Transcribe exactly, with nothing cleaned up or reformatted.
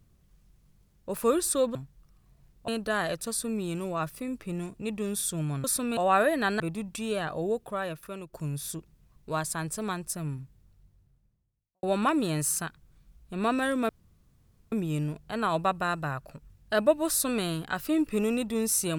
Oforisuo ne da a ɛtɔ so mmienu wɔ Afempinu ne dunson mu no. Osome ɔware Nana Bedudue a ɔwɔ kura a yɛfrɛ no Kunsu wɔ Asantemantam. Ɔwɔ mma mmiɛnsa, mmabarima mmienu ɛna ɔbabaa baako. Ɛbɔ bosome Afempinu ne dunsia